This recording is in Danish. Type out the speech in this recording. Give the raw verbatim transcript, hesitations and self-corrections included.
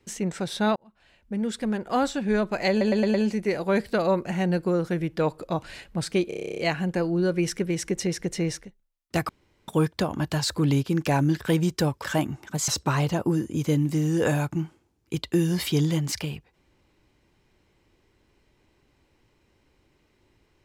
sin forsørger. Men nu skal man også høre på alle, alle de der rygter om, at han er gået revidok, og måske er han derude og viske, viske, tiske, tiske. Der går rygter om, at der skulle ligge en gammel revidok kring og spejder ud i den hvide ørken. Et øde fjeldlandskab.